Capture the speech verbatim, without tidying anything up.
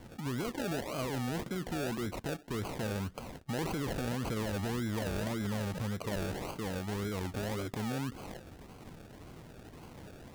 you look at it, uh, in listening to the receptors, um, most of the songs are uh, very raw, you know, the chemicals, uh, very organic, and then